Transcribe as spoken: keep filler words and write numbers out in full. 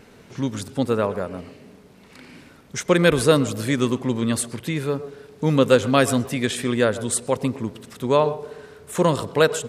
Clubes de Ponta Delgada. Nos primeiros anos de vida do Clube União Sportiva, uma das mais antigas filiais do Sporting Clube de Portugal, foram repletos